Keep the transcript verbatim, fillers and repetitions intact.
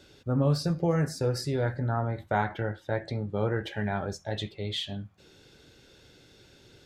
The most important socioeconomic factor affecting voter turnout is education.